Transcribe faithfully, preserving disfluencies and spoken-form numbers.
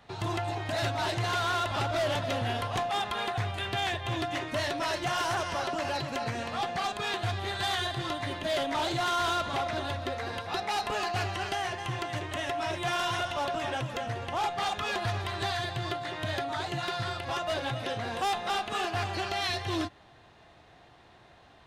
तू जिथे माया पब रखना पब रखने तू जिथे माया पब रखना पब रखने तू जिथे माया पब रखना पब रखने तू जिथे माया पब रखना पब रखने तू जिथे माया पब रखना पब रखने तू